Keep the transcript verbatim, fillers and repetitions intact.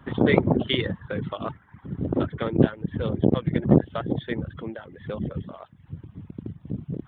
this big Kia so far that's gone down this hill. It's probably going to be the fastest thing that's come down this hill so far.